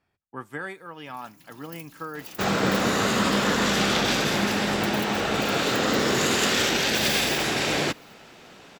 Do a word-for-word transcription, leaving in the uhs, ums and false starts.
We're very early on. I really encourage...